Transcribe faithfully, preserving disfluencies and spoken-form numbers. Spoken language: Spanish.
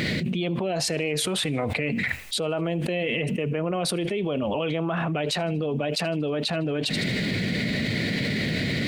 tiempo de hacer eso, sino que solamente este, ven una basurita y bueno, alguien más va echando, va echando, va echando, va echando.